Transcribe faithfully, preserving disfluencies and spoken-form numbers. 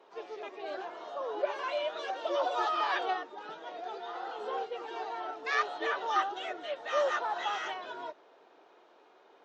That's not what you development!